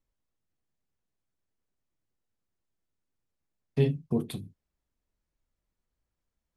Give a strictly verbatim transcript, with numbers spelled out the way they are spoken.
Sí, justo.